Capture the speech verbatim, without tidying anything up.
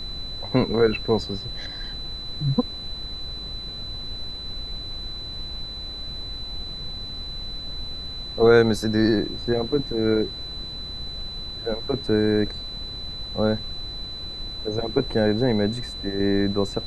Ouais, je pense aussi. Ouais, mais c'est des... c'est un pote, euh, j'ai un pote, euh, qui... ouais. J'ai un pote qui est indien, il m'a dit que c'était dans certains